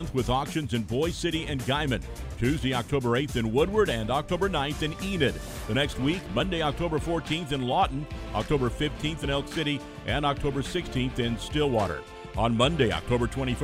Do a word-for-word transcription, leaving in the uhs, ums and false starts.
with auctions in Boise City and Guymon. Tuesday, October eighth in Woodward and October ninth in Enid. The next week, Monday, October fourteenth in Lawton, October fifteenth in Elk City, and October sixteenth in Stillwater. On Monday, October twenty-first,